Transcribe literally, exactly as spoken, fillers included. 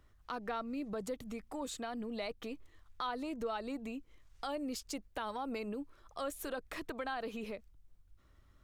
ਆਗਾਮੀ ਬਜਟ ਦੀ ਘੋਸ਼ਣਾ ਨੂੰ ਲੈ ਕੇ ਆਲੇ ਦੁਆਲੇ ਦੀ ਅਨਿਸ਼ਚਿਤਤਾਵਾਂ ਮੈਨੂੰ ਅਸੁਰੱਖਿਅਤ ਬਣਾ ਰਹੀ ਹੈ।